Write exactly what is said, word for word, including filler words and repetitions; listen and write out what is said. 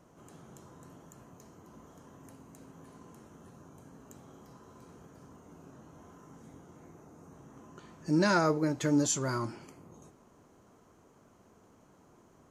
And now we're going to turn this around.